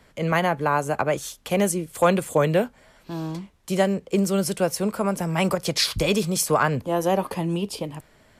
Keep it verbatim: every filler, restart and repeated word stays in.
in meiner Blase, aber ich kenne sie, Freunde, Freunde, mhm. die dann in so eine Situation kommen und sagen, mein Gott, jetzt stell dich nicht so an. Ja, sei doch kein Mädchen, hab